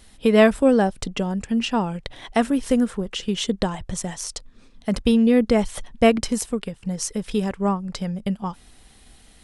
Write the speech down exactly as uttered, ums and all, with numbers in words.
He therefore left to John Trenchard everything of which he should die possessed, and being near death begged his forgiveness if he had wronged him in aught.